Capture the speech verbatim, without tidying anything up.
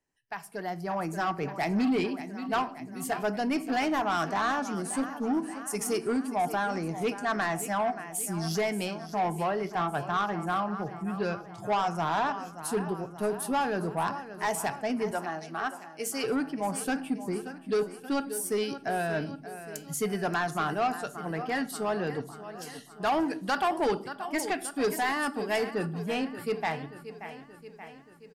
Parce que l'avion, exemple, est annulé. Donc, ça va donner plein d'avantages, mais surtout, c'est que c'est eux qui vont faire les réclamations si jamais ton vol est en retard, exemple, pour plus de trois heures. Tu, le, tu as le droit à certains dédommagements et c'est eux qui vont s'occuper de tous ces, euh, ces dédommagements-là pour lesquels tu as le droit. Donc, de ton côté, qu'est-ce que tu peux faire pour être bien préparé?